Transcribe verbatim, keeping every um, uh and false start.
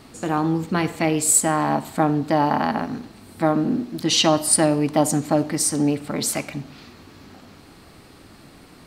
But I'll move my face uh, from the from the shot so it doesn't focus on me for a second.